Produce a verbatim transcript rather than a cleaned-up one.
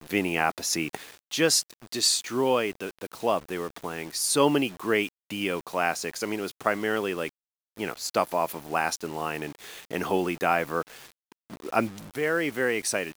Vinny Appice just destroyed the, the club they were playing. So many great Dio classics. I mean, it was primarily like, you know, stuff off of Last in Line and, and Holy Diver. I'm very, very excited.